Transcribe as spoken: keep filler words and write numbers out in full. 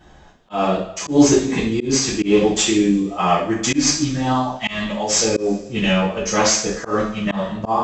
uh, tools that you can use to be able to uh, reduce email and also, you know, address the current email inbox.